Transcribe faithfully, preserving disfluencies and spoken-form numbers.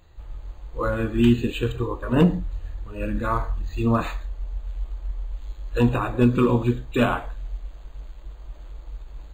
وفي في الشيفت هو كمان، ونرجع لسين واحد. انت عدلت الاوبجكت بتاعك